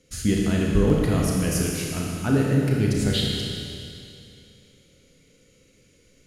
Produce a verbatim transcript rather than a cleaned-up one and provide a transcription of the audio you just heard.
wird eine Broadcast Message an alle Endgeräte verschickt.